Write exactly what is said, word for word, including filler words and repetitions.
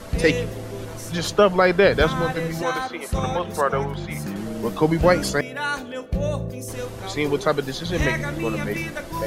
take just stuff like that. That's what we want to see. And for the most part, though, we'll see what Kobe White saying. Seeing what type of decision making he's going to make.